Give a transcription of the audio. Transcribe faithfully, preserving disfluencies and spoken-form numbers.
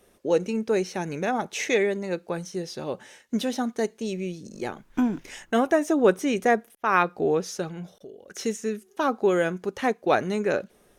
稳定对象，你没办法确认那个关系的时候，你就像在地狱一样。嗯，然后但是我自己在法国生活，其实法国人不太管那个